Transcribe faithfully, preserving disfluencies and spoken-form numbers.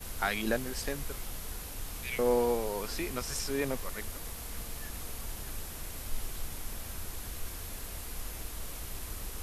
águila en el centro. Pero sí, no sé si estoy en lo correcto.